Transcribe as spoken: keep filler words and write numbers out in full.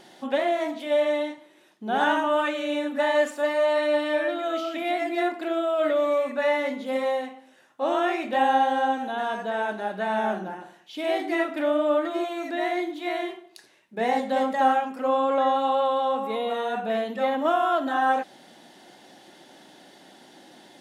Będzie na moim weselu, świętym królu będzie. Oj, dana, dana, dana, świętym królu będzie. Będą tam królowie, będzie monarch.